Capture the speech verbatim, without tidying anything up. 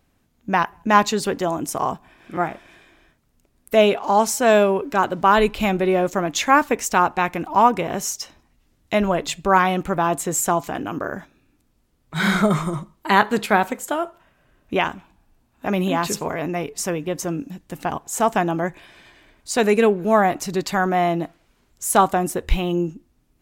ma- matches what Dylan saw. Right. They also got the body cam video from a traffic stop back in August in which Brian provides his cell phone number. At the traffic stop? Yeah. I mean, he asked for it, and they so he gives them the cell phone number. So they get a warrant to determine cell phones that ping